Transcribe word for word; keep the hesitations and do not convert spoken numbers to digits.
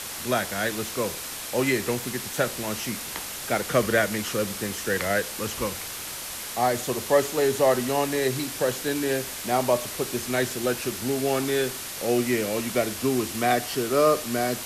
black, all right? Let's go. Oh, yeah, don't forget the Teflon sheet. Got to cover that, make sure everything's straight, all right? Let's go. All right, so the first layer is already on there, heat pressed in there. Now I'm about to put this nice electric glue on there. Oh, yeah, all you got to do is match it up, match